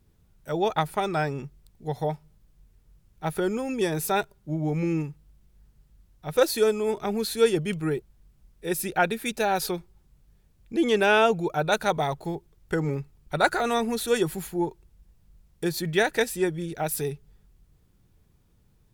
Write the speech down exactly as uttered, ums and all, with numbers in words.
ɛwɔ afanan wɔ hɔ. Afaanu mmiɛnsa wowɔ mu. Afasuo no ahosuo yɛ bibire. Esi ade fitaa so. Ne nyinaa gu adaka baako pɛ mu. Adaka no ahosuo yɛ fufuo. Esudua kɛseɛ bi ase.